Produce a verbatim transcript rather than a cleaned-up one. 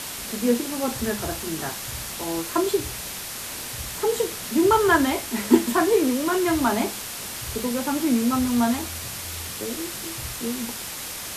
드디어 신고 버튼을 받았습니다. 어, 삼십, 삼십육만 만에? 삼십육만 명 만에? 구독자 삼십육만 명 만에?